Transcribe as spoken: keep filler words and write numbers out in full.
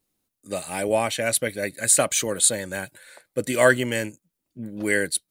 the eyewash aspect. I, I stopped short of saying that, but the argument where it's